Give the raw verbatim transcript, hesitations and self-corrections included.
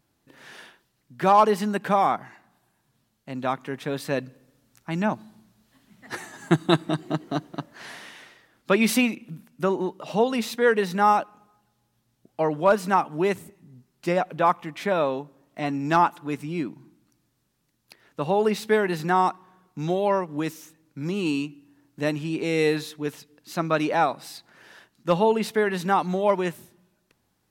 God is in the car. And Doctor Cho said, I know. But you see, the Holy Spirit is not, or was not with Doctor Cho and not with you. The Holy Spirit is not more with me than he is with somebody else. The Holy Spirit is not more with